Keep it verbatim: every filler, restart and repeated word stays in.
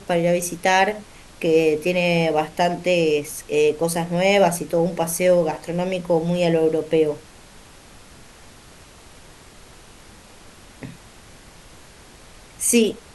para ir a visitar, que tiene bastantes eh, cosas nuevas y todo un paseo gastronómico muy a lo europeo. Sí,